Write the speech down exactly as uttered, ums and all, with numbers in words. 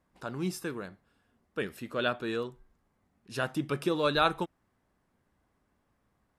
Está no Instagram. Bem, eu fico a olhar para ele, já tipo aquele olhar como...